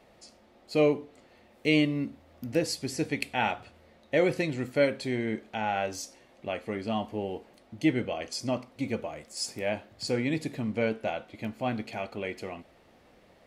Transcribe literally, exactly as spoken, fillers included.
So in this specific app, everything's referred to as, like, for example, gigabytes, not gigabytes, yeah? So you need to convert that. You can find a calculator on